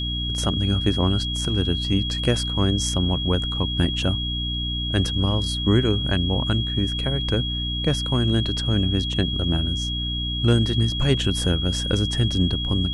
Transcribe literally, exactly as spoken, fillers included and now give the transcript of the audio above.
but something of his honest solidity to Gascoigne's somewhat weathercock nature, and to Myles's ruder and more uncouth character Gascoigne lent a tone of his gentler manners, learned in his pagehood service as attendant upon the